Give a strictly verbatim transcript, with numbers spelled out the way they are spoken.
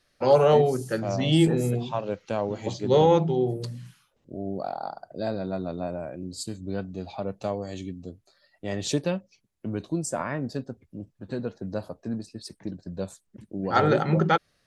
حرارة الصيف آه والتلزيق الصيف الحر بتاعه وحش جدا. ومواصلات و... و لا لا لا لا لا لا الصيف بجد الحر بتاعه وحش جدا. يعني الشتاء بتكون سقعان، بس انت بت- بتقدر تتدفى، بتلبس لبس كتير بتتدفى، تعال- ممكن واغلبنا. تعال